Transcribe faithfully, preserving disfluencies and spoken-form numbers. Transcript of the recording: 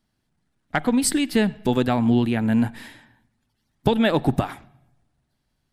Ako myslíte? Povedal Mullianen. Poďme okupa.